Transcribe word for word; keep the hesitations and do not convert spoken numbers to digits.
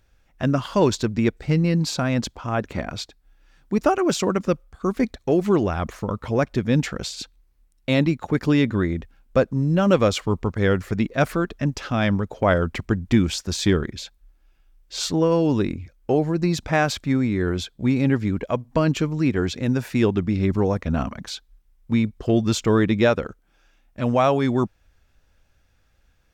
and the host of the Opinion Science podcast. We thought it was sort of the perfect overlap for our collective interests. Andy quickly agreed, but none of us were prepared for the effort and time required to produce the series. Slowly, over these past few years, we interviewed a bunch of leaders in the field of behavioral economics. We pulled the story together, and while we were